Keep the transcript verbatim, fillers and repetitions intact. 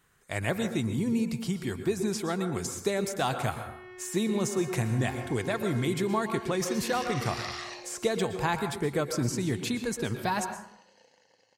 and everything you need to keep your business running with Stamps dot com. Seamlessly connect with every major marketplace and shopping cart. Schedule package pickups and see your cheapest and fast...